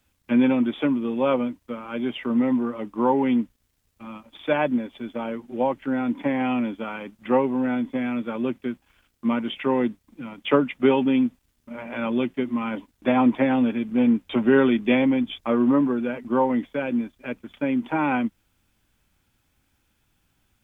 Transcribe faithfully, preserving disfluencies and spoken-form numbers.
And then on December the eleventh, uh, I just remember a growing uh, sadness as I walked around town, as I drove around town, as I looked at my destroyed uh, church building, uh, and I looked at my downtown that had been severely damaged. I remember that growing sadness. At the same time,